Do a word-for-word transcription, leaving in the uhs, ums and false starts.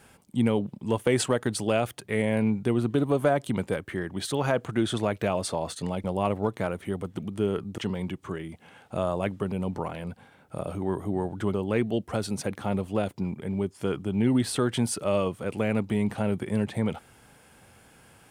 you know, LaFace Records left, and there was a bit of a vacuum at that period. We still had producers like Dallas Austin, like a lot of work out of here, but the, the, the Jermaine Dupri, uh, like Brendan O'Brien, uh, who were who were doing the label presence had kind of left, and, and with the, the new resurgence of Atlanta being kind of the entertainment